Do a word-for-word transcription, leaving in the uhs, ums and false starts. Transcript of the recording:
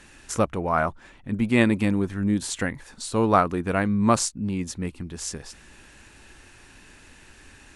slept a while, and began again with renewed strength, so loudly that I must needs make him desist.